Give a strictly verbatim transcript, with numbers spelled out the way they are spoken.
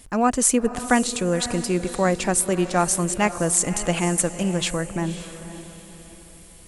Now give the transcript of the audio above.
I want to see what the French jewelers can do before I trust Lady Jocelyn's necklace into the hands of English workmen.